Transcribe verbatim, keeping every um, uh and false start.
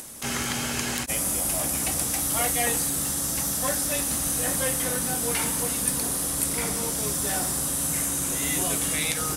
Thank you so much. Alright guys, first thing, everybody's got to remember what you, what you do before the roll goes down. The, the fader.